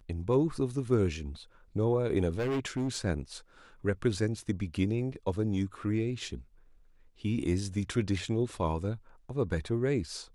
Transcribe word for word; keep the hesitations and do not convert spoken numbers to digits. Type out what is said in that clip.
In both of the versions, Noah, in a very true sense, represents the beginning of a new creation. He is the traditional father of a better race.